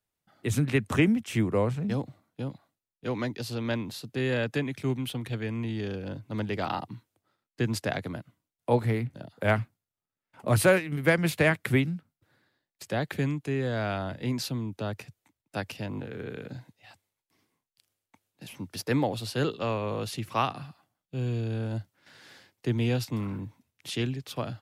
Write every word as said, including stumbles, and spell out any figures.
Ja, sådan lidt primitivt også, ikke? Jo, jo. Jo, man, altså, man, så det er den i klubben, som kan vinde, i, øh, når man lægger arm. Det er den stærke mand. Okay, ja. ja. Og så, hvad med stærk kvinde? Stærk kvinde, det er en, som der kan, der kan øh, ja, bestemme over sig selv og sige fra. Øh, det er mere sådan sjældent, tror jeg.